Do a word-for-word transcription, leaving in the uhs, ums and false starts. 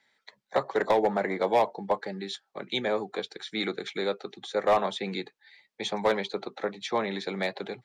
Rakvere kaubamärgiga vaakumpakendis on imeõhukesteks viiludeks lõigatatud serrano singid, mis on valmistatud traditsioonilisel meetodil.